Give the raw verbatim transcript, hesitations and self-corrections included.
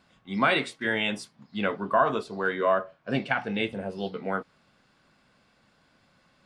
You might experience, you know, regardless of where you are. I think Captain Nathan has a little bit more